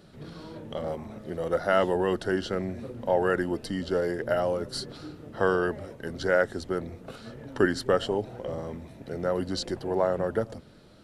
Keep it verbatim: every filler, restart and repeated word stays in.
Um, you know, to have a rotation already with T J, Alex, Herb, and Jack has been pretty special, um, and now we just get to rely on our depth.